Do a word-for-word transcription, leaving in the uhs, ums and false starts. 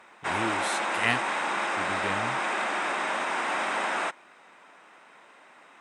You scamp, she began.